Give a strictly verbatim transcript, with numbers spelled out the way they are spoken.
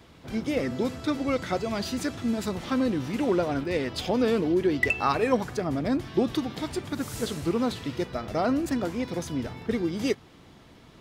이게 노트북을 가정한 시제품에서는 화면이 위로 올라가는데 저는 오히려 이게 아래로 확장하면은 노트북 터치패드 크기가 좀 늘어날 수도 있겠다라는 생각이 들었습니다. 그리고 이게